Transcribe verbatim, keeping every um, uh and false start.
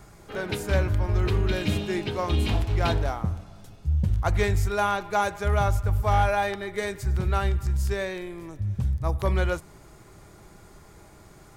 themselves from the ruling state council together against the Lord God the Rastafari and against his anointed saying, now come let us